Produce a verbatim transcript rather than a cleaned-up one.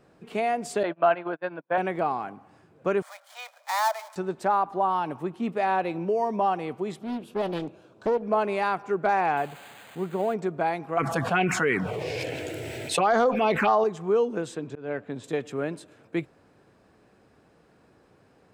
We can save money within the Pentagon, but if we keep adding to the top line, if we keep adding more money, if we keep spending good money after bad, we're going to bankrupt the country. So I hope my colleagues will listen to their constituents.